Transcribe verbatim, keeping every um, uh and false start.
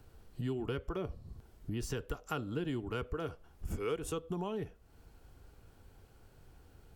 Jordeple. Vi setter aller jordeple før syttende mai.